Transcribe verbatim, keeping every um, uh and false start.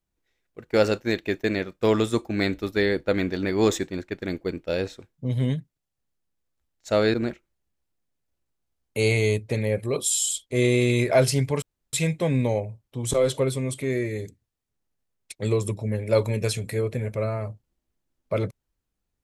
porque vas a tener que tener todos los documentos de, también del negocio, tienes que tener en cuenta eso. Ujú. ¿Sabes, Ner? Eh, tenerlos eh, al cien por ciento no. ¿Tú sabes cuáles son los que los documentos, la documentación que debo tener para, para el